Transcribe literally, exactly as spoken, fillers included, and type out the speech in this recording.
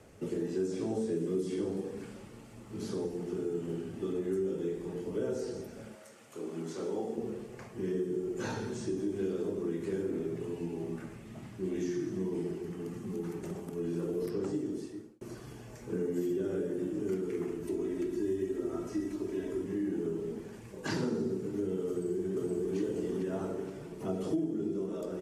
La localisation, c'est une notion qui semble donner lieu à des controverses, comme nous le savons, et c'est une des raisons pour lesquelles nous, nous, les, nous, nous, nous les avons choisis aussi. Euh, il y a euh, pour éviter un titre bien connu, euh, euh, il y a un trouble dans la